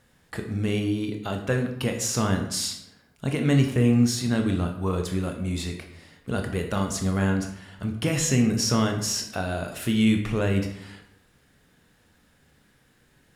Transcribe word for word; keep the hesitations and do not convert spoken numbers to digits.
Look at me, I don't get science. I get many things, you know, we like words, we like music, we like a bit of dancing around. I'm guessing that science uh, for you played